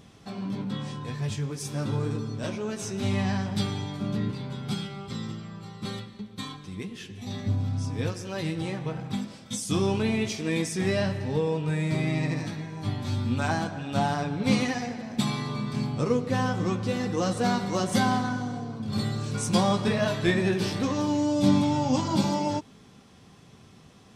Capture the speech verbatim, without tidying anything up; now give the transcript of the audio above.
Я хочу быть с тобою даже во сне. Ты веришь ли? Звездное небо, сумрачный свет луны над нами, рука в руке, глаза в глаза смотрят и ждут.